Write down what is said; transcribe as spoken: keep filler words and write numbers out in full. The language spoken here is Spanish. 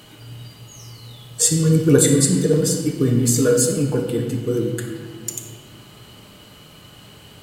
Sin manipulaciones internas y pueden instalarse en cualquier tipo de buque.